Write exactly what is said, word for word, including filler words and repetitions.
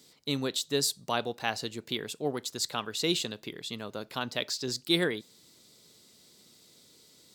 in which this Bible passage appears, or which this conversation appears. You know, the context is Gary.